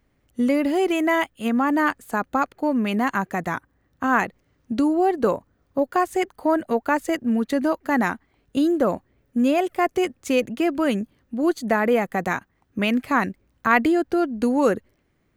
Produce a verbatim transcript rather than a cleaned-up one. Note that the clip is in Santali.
ᱞᱟᱹᱲᱦᱟᱹᱭ ᱨᱮᱱᱟᱜ ᱮᱢᱟᱱᱟᱜ ᱥᱟᱯᱟᱵ ᱠᱚ ᱢᱮᱱᱟᱜ ᱟᱠᱟᱫᱟ ᱟᱨ ᱫᱩᱣᱟᱹᱨ ᱫᱚ ᱚᱠᱟᱥᱮᱫ ᱠᱷᱚᱱ ᱚᱠᱟᱥᱮᱫ ᱢᱩᱪᱟᱹᱫᱚᱜ ᱠᱟᱱᱟ ᱤᱧ ᱫᱚ ᱧᱮᱞ ᱠᱟᱛᱮᱫ ᱪᱮᱫ ᱜᱮ ᱵᱟᱹᱧ ᱵᱩᱡᱽ ᱫᱟᱲᱮ ᱟᱠᱟᱫᱟ, ᱢᱮᱱᱠᱷᱟᱱ ᱟᱹᱰᱤ ᱩᱛᱟᱹᱨ ᱫᱩᱣᱟᱹᱨ